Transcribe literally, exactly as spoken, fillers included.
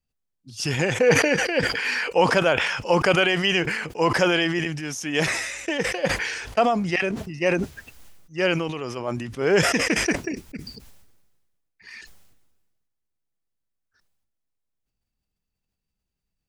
O kadar, o kadar eminim, o kadar eminim diyorsun ya. Tamam, yarın yarın yarın olur o zaman deyip.